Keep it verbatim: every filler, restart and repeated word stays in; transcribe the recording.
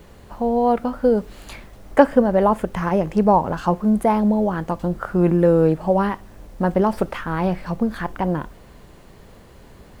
โทษก็คือก็คือมันเป็นรอบสุดท้ายอย่างที่บอกแล้วเขาเพิ่งแจ้งเมื่อวานตอนกลางคืนเลยเพราะว่ามันเป็นรอบสุดท้ายเขาเพิ่งคัดกันอะ